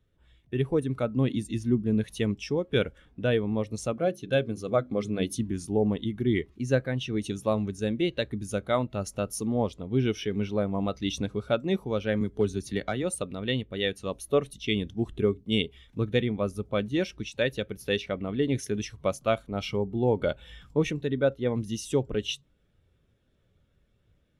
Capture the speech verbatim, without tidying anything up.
Переходим к одной из излюбленных тем Chopper. Да, его можно собрать, и да, бензобак можно найти без взлома игры. И заканчиваете взламывать зомбей, так и без аккаунта остаться можно. Выжившие, мы желаем вам отличных выходных. Уважаемые пользователи iOS, обновления появятся в App Store в течение двух-трёх дней. Благодарим вас за поддержку, читайте о предстоящих обновлениях в следующих постах нашего блога. В общем-то, ребят, я вам здесь все прочитал.